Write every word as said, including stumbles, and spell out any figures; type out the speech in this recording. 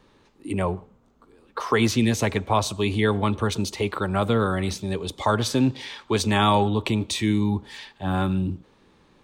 you know, craziness I could possibly hear one person's take or another, or anything that was partisan, was now looking to um,